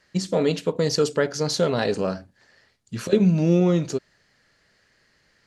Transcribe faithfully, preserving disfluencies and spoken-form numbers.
principalmente para conhecer os parques nacionais lá. E foi muito.